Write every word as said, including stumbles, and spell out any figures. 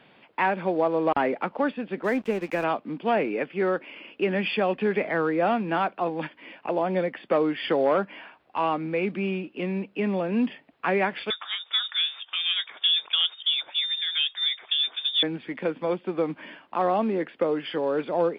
at Hualalai. Of course, it's a great day to get out and play. If you're in a sheltered area, not al- along an exposed shore, um, maybe in inland. I actually because most of them are on the exposed shores or